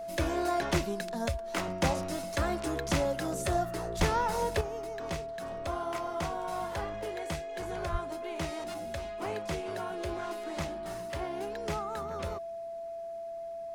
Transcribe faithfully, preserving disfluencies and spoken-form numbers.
Feel like giving up. That's the time to tell yourself, try again. Oh, happiness is around the bend, waiting on you, my friend. Hang on.